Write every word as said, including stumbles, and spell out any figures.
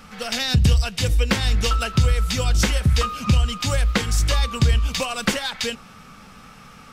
The handle a different angle like graveyard shifting, money gripping, staggering, ball tapping.